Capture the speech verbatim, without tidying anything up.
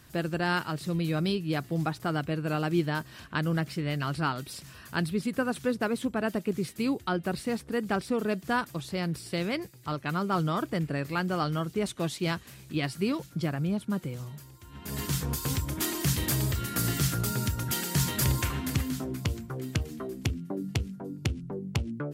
perdre el seu millor amic i a punt va estar de perdre la vida en un accident als Alps. Ens visita després d'haver superat aquest estiu el tercer estret del seu repte Ocean's Seven, al Canal del Nord, entre Irlanda del Nord i Escòcia, i es diu Jeremies Mateo.